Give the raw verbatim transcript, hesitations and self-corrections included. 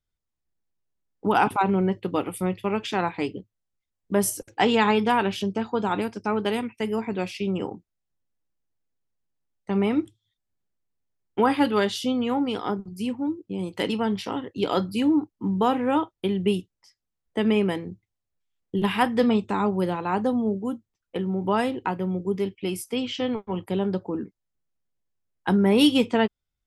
وقف عنه النت بره فما يتفرجش على حاجة. بس أي عادة علشان تاخد عليها وتتعود عليها محتاجة واحد وعشرين يوم. تمام. واحد وعشرين يوم يقضيهم، يعني تقريبا شهر يقضيهم بره البيت تماما، لحد ما يتعود على عدم وجود الموبايل، عدم وجود البلاي ستيشن والكلام ده كله. اما يجي ترجع